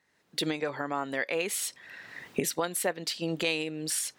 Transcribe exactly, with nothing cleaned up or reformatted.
Domingo Germán, their ace. He's won seventeen games.